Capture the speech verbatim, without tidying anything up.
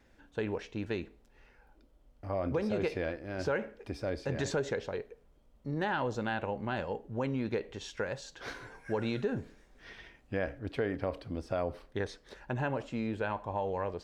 So you'd watch T V. Oh, and when dissociate, you get, yeah. Sorry? Dissociate. And dissociate. Sorry. Now, as an adult male, when you get distressed, what do you do? Yeah, retreat off to myself. Yes. And how much do you use alcohol or other